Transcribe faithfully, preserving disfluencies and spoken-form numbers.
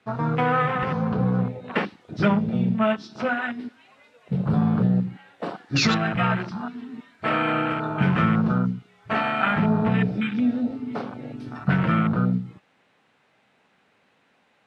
Don't need much time. Cause all I got is money. I'm away for you.